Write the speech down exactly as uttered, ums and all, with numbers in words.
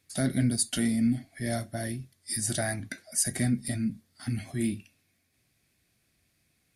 The textile industry in Hua Bei is ranked second in Anhui.